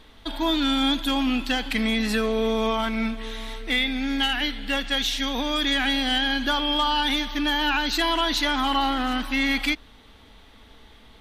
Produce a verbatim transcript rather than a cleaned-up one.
كنتم تكنزون إن عدة الشهور عند الله اثنا عشر شهرا في كتاب